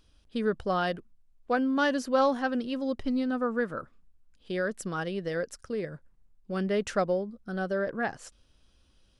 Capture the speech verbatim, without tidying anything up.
He replied, "One might as well have an evil opinion of a river. Here it's muddy, there it's clear. One day troubled, another at rest."